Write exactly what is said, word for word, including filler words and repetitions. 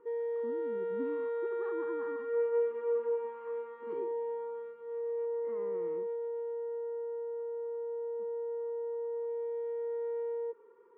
escondido.